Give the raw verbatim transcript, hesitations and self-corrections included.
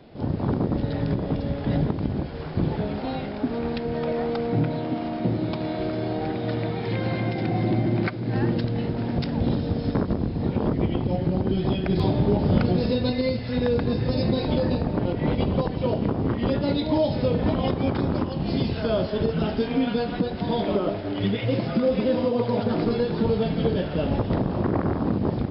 Deuxième année, c'est le spectacle de Portion. Il est dans les courses quarante-deux quarante-six sur des passes de une vingt-cinq trente. Il exploserait son record personnel sur le vingt kilomètres.